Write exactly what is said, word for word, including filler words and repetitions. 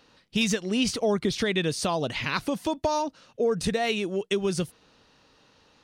he's at least orchestrated a solid half of football, or today it, w- it was a